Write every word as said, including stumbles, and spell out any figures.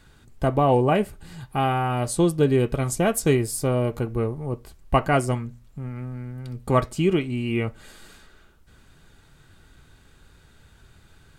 Taobao Live а, создали трансляции с как бы вот показом м- квартир и